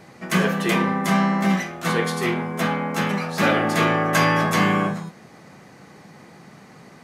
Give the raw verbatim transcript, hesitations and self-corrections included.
fifteen, sixteen, seventeen.